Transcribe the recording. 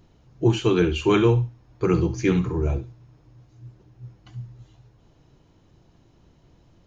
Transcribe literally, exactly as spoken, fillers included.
Uso del suelo, producción rural.